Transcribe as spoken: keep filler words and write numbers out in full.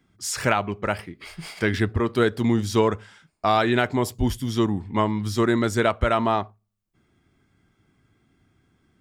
schrábl prachy. Takže proto je to můj vzor. A jinak mám spoustu vzorů. Mám vzory mezi raperama